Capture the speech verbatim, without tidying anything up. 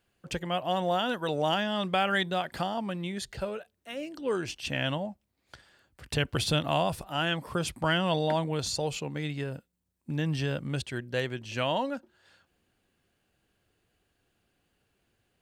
Check them out online at rely on battery dot com and use code Anglers Channel for ten percent off. I am Chris Brown, along with social media ninja Mister David Zhong.